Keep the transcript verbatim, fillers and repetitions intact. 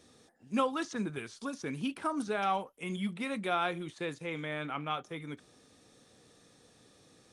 No, listen to this. Listen, he comes out and you get a guy who says, hey, man, I'm not taking the